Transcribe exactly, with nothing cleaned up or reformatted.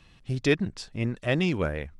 He didn't, in any way.